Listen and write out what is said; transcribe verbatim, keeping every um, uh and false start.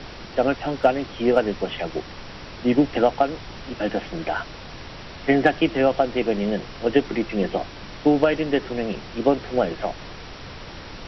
입장을 평가하는 기회가 될 것이라고 미국 백악관이 밝혔습니다. 벤 사키 백악관 대변인은 어제 브리핑에서 조 바이든 대통령이 이번 통화에서